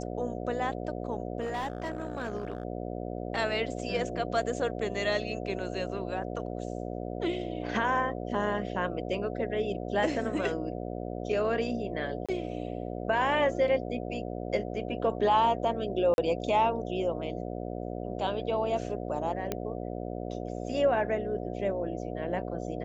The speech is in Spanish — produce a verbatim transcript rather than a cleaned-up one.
un plato con plátano maduro. A ver si es capaz de sorprender a alguien que no sea su gato. Ja, ja, ja, me tengo que reír. Plátano maduro. Qué original. Va a ser el típico, el típico plátano en gloria. Qué aburrido, Mela. En cambio, yo voy a preparar algo que sí va a revolucionar la cocina.